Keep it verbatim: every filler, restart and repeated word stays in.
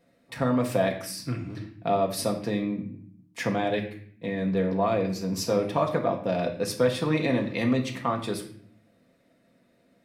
term effects mm-hmm. of something traumatic in their lives. And so talk about that, especially in an image conscious